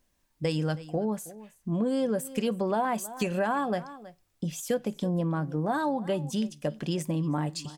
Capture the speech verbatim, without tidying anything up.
Доила коз, мыла, скребла, стирала и все-таки не могла угодить капризной мачехе.